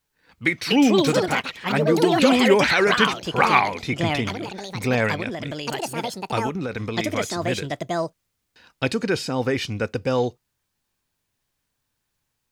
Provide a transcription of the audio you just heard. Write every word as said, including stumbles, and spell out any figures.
Be true, Be true to, to the pack, and, and you will do your, your heritage proud, proud, he continued, glaring at me. I wouldn't let him believe I'd submitted. I took it as salvation that the bell...